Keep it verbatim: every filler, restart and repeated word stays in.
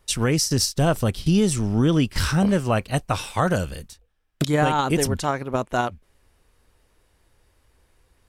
racist stuff, like he is really kind of like at the heart of it. Yeah, like, they were talking about that.